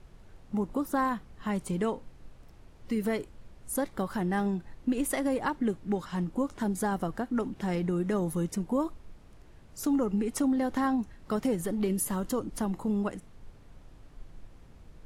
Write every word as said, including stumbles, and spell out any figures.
Một quốc gia, hai chế độ. Tuy vậy, rất có khả năng Mỹ sẽ gây áp lực buộc Hàn Quốc tham gia vào các động thái đối đầu với Trung Quốc. Xung đột Mỹ-Trung leo thang có thể dẫn đến xáo trộn trong khung ngoại